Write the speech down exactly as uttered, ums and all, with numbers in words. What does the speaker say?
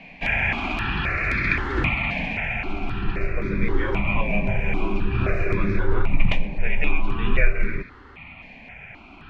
或是每月往后，或者什么，对，这个主题点。